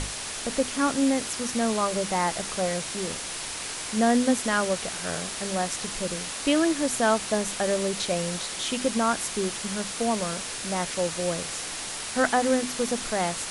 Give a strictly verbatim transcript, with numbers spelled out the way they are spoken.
But the countenance was no longer that of Clara Hugh. None must now look at her, unless to pity. Feeling herself thus utterly changed, she could not speak in her former natural voice. Her utterance was oppressed